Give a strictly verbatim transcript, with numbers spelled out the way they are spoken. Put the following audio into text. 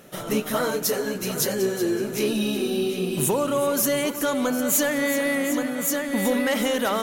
दिखा जल्दी जल्दी वो रोजे का मंजर, वो मेहराब